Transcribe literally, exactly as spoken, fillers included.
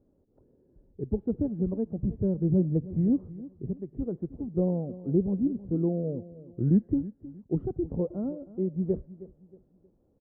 Et pour ce faire, j'aimerais qu'on puisse faire déjà une lecture. Et cette lecture, elle se trouve dans l'Évangile selon Luc, au chapitre un et du verset